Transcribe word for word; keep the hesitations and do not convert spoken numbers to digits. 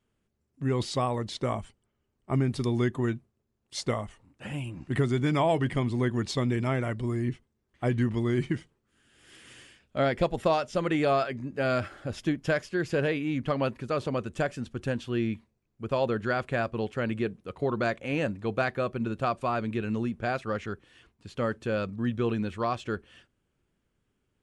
real solid stuff. I'm into the liquid stuff. Dang. Because it then all becomes liquid Sunday night, I believe. I do believe. All right, a couple thoughts. Somebody, uh, uh, astute texter, said, hey, you talking about, because I was talking about the Texans potentially, with all their draft capital, trying to get a quarterback and go back up into the top five and get an elite pass rusher to start uh, rebuilding this roster.